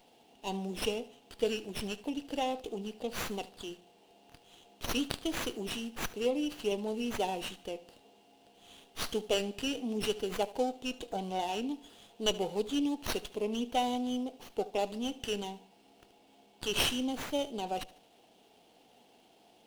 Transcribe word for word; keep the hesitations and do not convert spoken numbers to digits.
a muže, který už několikrát unikl smrti. Přijďte si užít skvělý filmový zážitek. Vstupenky můžete zakoupit online nebo hodinu před promítáním v pokladně kina. Těšíme se na vaši